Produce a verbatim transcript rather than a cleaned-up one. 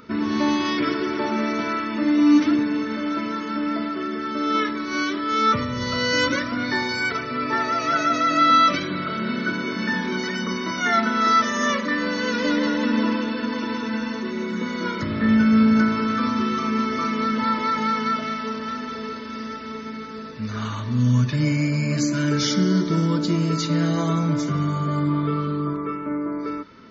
第三十多节腔子。